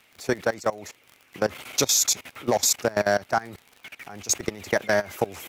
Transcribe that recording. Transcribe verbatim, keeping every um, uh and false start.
two days old. They've just lost their down and just beginning to get their full